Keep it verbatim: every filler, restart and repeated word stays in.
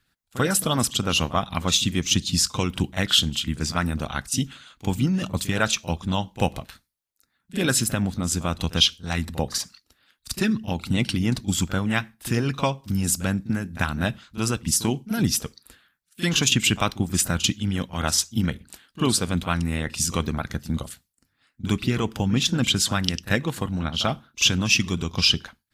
Twoja strona sprzedażowa, a właściwie przycisk Call to Action, czyli wezwania do akcji, powinny otwierać okno pop-up. Wiele systemów nazywa to też lightbox. W tym oknie klient uzupełnia tylko niezbędne dane do zapisu na listę. W większości przypadków wystarczy imię oraz e-mail, plus ewentualnie jakieś zgody marketingowe. Dopiero pomyślne przesłanie tego formularza przenosi go do koszyka.